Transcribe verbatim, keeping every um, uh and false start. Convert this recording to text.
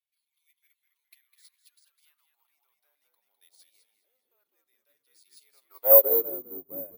Los hechos habían ocurrido tal y como decía. Un par de detalles hicieron notar